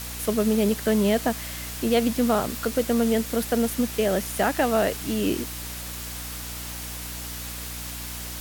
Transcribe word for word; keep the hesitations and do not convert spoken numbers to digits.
особо меня никто не это. И я, видимо, в какой-то момент просто насмотрелась всякого и